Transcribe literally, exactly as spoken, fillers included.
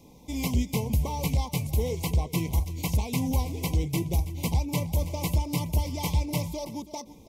We come fire, space copy hack. Say you want, we do that. And we put us on a fire and we so good.